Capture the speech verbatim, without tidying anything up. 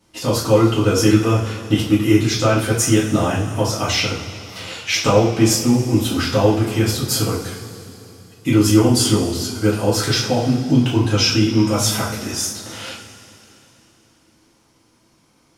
Nicht aus Gold oder Silber, nicht mit Edelstein verziert, nein, aus Asche. Staub bist du und zum Staube kehrst du zurück. Illusionslos wird ausgesprochen und unterschrieben, was Fakt ist.